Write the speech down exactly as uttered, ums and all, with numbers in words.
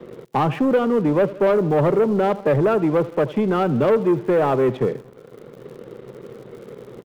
આશુરાનો દિવસ પણ મોહર્રમના પહેલા દિવસ પછીના નવ દિવસે આવે છે.